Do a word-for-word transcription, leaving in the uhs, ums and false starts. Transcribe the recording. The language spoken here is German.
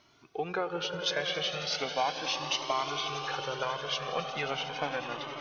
ungarischen, tschechischen, slowakischen, spanischen, katalanischen und irischen verwendet.